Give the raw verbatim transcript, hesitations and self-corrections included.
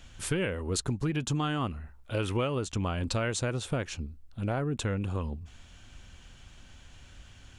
Fair was completed to my honor, as well as to my entire satisfaction, and I returned home.